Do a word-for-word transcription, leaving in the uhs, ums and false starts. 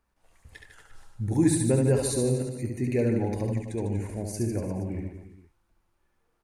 Bruce Manderson est également traducteur du français vers l'anglais.